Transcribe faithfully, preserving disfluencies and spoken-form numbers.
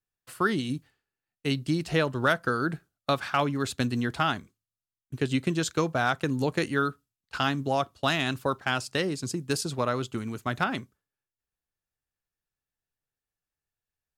free a detailed record of how you were spending your time, because you can just go back and look at your time block plan for past days and see, this is what I was doing with my time.